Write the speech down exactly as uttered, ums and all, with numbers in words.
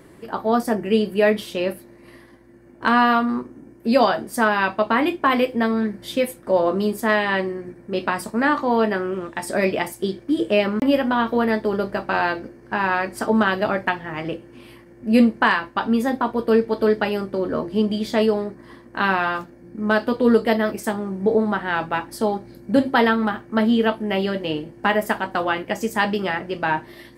ako sa graveyard shift. Um, yon sa papalit-palit ng shift ko, minsan may pasok na ako ng as early as eight p m Ang hirap makakuha ng tulog kapag uh, sa umaga or tanghali. Yun pa, pa minsan paputol-putol pa yung tulog. Hindi siya yung uh, matutulog ka ng isang buong mahaba. So, dun pa lang ma mahirap na yun eh, para sa katawan. Kasi sabi nga, di ba,